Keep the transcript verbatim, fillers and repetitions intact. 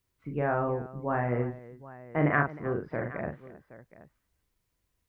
C O was an absolute circus.